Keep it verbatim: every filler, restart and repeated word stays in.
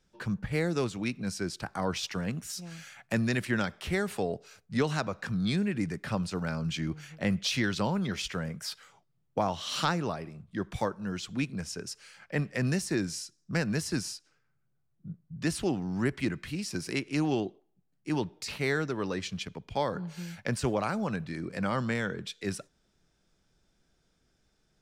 compare those weaknesses to our strengths. Yeah. And then if you're not careful, you'll have a community that comes around you mm-hmm. and cheers on your strengths while highlighting your partner's weaknesses. And and this is, man, this is, this will rip you to pieces. It, it will, it will tear the relationship apart. Mm-hmm. And so what I want to do in our marriage is